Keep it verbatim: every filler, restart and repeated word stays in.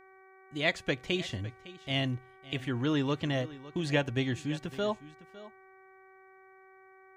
the expectation, and if you're really looking at who's got the bigger shoes to fill,